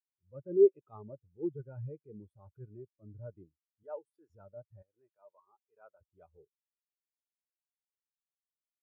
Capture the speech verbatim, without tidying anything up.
وطن اقامت وہ جگہ ہے کہ مسافر نے پندرہ دن یا اس سے زیادہ ٹھہرنے کا وہاں ارادہ کیا ہو۔